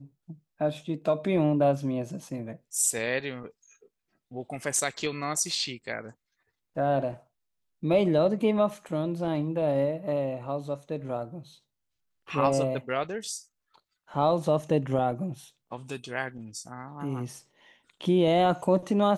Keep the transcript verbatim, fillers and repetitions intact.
Acho de top um das minhas, assim, velho. Sério, vou confessar que eu não assisti, cara. Cara, melhor do Game of Thrones ainda é, é House of the Dragons. Que House of the é Brothers House of the Dragons. of the Dragons. Ah, Isso. Que é a continua